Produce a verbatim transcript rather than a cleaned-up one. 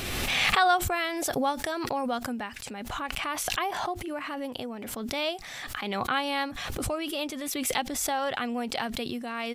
Hello friends, welcome or welcome back to my podcast. I hope you are having a wonderful day. I know I am. Before we get into this week's episode, I'm going to update you guys